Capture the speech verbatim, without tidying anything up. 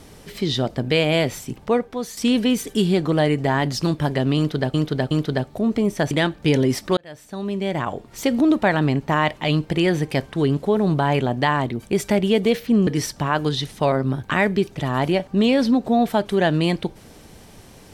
F J B S por possíveis irregularidades no pagamento da, da, da compensação pela exploração mineral. Segundo o parlamentar, a empresa que atua em Corumbá e Ladário estaria definindo os pagos de forma arbitrária, mesmo com o faturamento